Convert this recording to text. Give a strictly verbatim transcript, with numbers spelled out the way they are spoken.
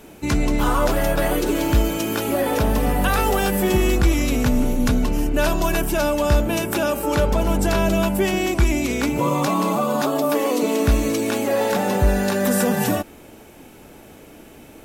awe bengi awe fingi na mone fya wa me fya fura pano jano fingi oh